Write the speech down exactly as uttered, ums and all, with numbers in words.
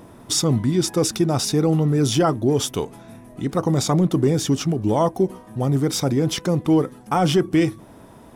Sambistas que nasceram no mês de agosto. E para começar muito bem esse último bloco, um aniversariante cantor, A G P.